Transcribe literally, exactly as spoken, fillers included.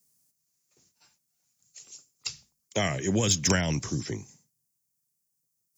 Ah, it was drown proofing.